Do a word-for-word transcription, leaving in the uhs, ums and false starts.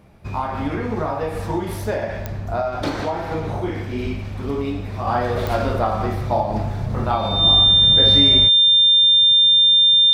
A di ryw raddau ffrwythau uh, i gwaith ymchwilio byddwn ni'n cael yn y ddarlith hon prynawn yma. Felly